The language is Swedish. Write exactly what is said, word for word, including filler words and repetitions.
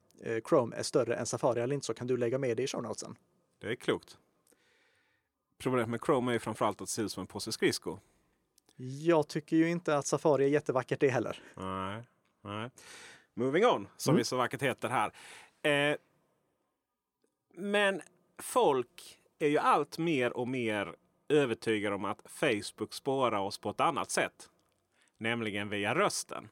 eh, Chrome är större än Safari eller inte, så kan du lägga med det i show notesen. Det är klokt. Problemet med Chrome är ju framförallt att det ser ut som en påse skridskor. Jag tycker ju inte att Safari är jättevackert det heller. Nej, nej. Moving on, som mm. vi så vackert heter här. Eh, men folk är ju allt mer och mer övertygade om att Facebook spårar oss på ett annat sätt. Nämligen via rösten.